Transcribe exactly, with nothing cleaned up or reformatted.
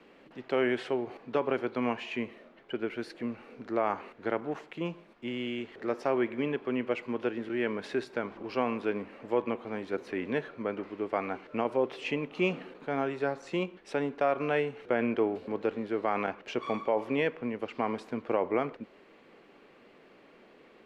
I to są dobre wiadomości przede wszystkim dla Grabówki i dla całej gminy, ponieważ modernizujemy system urządzeń wodno-kanalizacyjnych. Będą budowane nowe odcinki kanalizacji sanitarnej, będą modernizowane przepompownie, ponieważ mamy z tym problem.